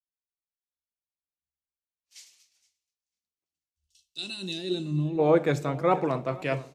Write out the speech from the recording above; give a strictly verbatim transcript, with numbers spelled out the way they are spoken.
Tänään ja eilen on ollut oikeastaan krapulan takia